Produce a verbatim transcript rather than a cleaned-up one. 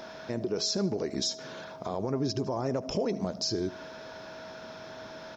and at assemblies. Uh, one of his divine appointments is